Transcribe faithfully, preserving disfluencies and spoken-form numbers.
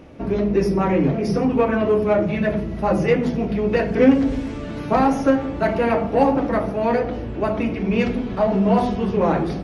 Canto desse Maranhão. A missão do governador Flavino é fazermos com que o Detran faça daquela porta para fora o atendimento aos nossos usuários.